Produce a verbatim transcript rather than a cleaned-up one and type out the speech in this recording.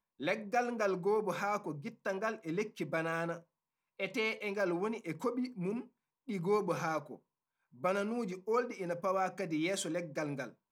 leggal ngal goobo haako gittangal e lekki banana ete e ngal woni e koɓi mum ɗi goobo haako. Bananuuji olɗi ina pawa kadi yeeso leggal ngal.